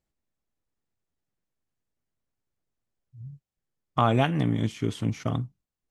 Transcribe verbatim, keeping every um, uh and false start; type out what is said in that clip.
Ailenle mi yaşıyorsun şu an?